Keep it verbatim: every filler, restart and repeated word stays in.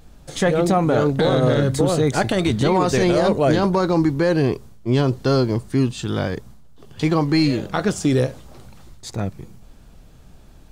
Track young, you talking about? Boy, uh, Too Sexy. I can't get G with that. Young, like, young boy gonna be better than Young Thug and Future. Like he gonna be. I can see that. Stop it.